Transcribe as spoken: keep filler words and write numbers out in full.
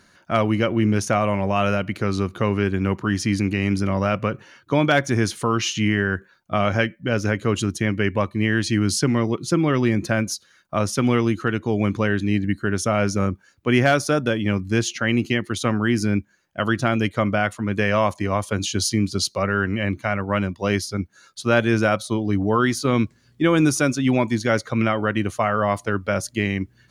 Uh, we got we missed out on a lot of that because of COVID and no preseason games and all that. But going back to his first year uh, head, as the head coach of the Tampa Bay Buccaneers, he was similar, similarly intense, uh, similarly critical when players need to be criticized. Um, but he has said that, you know, this training camp, for some reason, every time they come back from a day off, the offense just seems to sputter and, and kind of run in place. And so that is absolutely worrisome, you know, in the sense that you want these guys coming out ready to fire off their best game.